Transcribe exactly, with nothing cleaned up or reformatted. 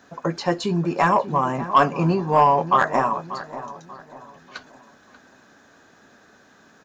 or touching the outline on any wall or out.